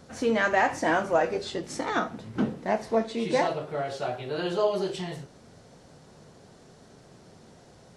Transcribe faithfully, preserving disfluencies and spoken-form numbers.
See, now that sounds like it should sound. That's what you get. Shizuoka Kurosaki. There's always a chance